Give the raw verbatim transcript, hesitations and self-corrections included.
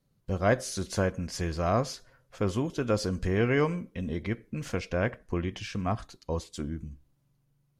Bereits zu Zeiten Caesars versuchte das Imperium in Ägypten verstärkt politische Macht auszuüben.